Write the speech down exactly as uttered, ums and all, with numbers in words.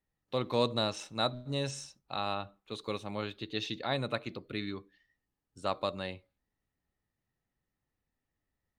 Toľko od nás na dnes a čoskoro sa môžete tešiť aj na takýto preview západnej